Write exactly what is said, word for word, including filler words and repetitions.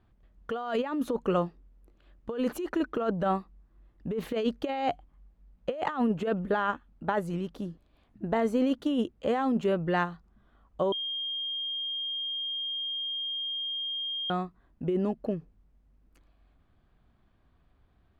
Klo yam so klo, politik klo dan befreyi ehaujue-bla baziliki, baziliki ehaujue-bla benukun.